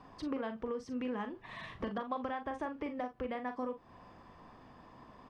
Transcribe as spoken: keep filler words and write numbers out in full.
sembilan puluh sembilan tentang pemberantasan tindak pidana korupsi